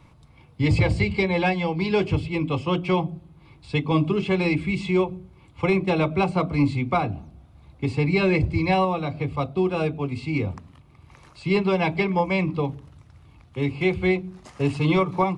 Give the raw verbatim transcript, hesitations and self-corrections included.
Y es así que en el año mil ochocientos ocho se construye el edificio frente a la plaza principal, que sería destinado a la jefatura de policía, siendo en aquel momento el jefe el señor Juan